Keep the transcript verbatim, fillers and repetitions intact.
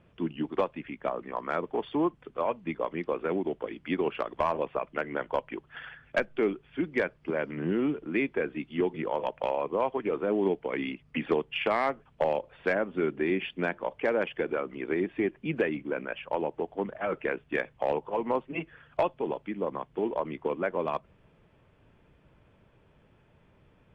tudjuk ratifikálni a Mercosurt, de addig, amíg az Európai Bíróság válaszát meg nem kapjuk. Ettől függetlenül létezik jogi alap arra, hogy az Európai Bizottság a szerződésnek a kereskedelmi részét ideiglenes alapokon elkezdje alkalmazni, attól a pillanattól, amikor legalább